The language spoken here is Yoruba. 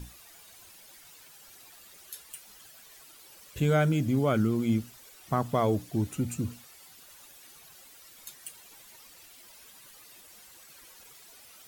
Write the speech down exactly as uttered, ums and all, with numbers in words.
Pírámìdì wà lórí pápá oko tútù.